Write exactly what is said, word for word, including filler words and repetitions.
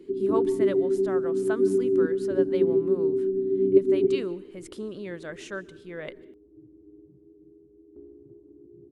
He hopes that it will startle some sleeper so that they will move. If they do, his keen ears are sure to hear it.